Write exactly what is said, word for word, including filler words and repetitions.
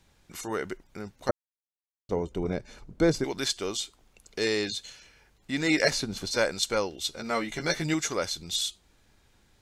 for it a bit, quite as I was doing it. Basically what this does is you need essence for certain spells, and now you can make a neutral essence